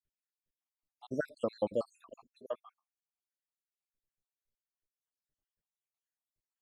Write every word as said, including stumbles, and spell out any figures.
Exactement, bah,